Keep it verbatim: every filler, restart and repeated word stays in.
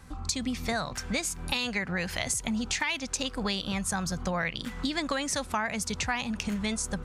to be filled. This angered Rufus, and he tried to take away Anselm's authority, even going so far as to try and convince the